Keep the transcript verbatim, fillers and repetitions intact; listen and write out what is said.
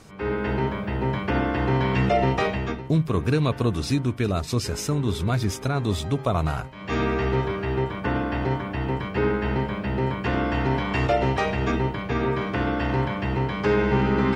Um programa produzido pela Associação dos Magistrados do Paraná.